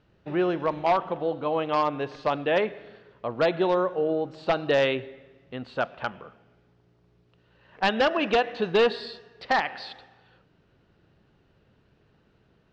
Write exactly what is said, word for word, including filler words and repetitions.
Really remarkable going on this Sunday, a regular old Sunday in September. And then we get to this text,